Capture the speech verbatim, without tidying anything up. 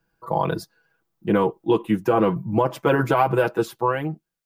on is, you know, look, you've done a much better job of that this spring.